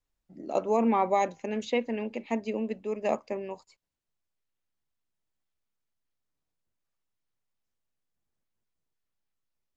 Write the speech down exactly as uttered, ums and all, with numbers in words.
الادوار مع بعض، فانا مش شايفه ان ممكن حد يقوم بالدور ده اكتر من اختي.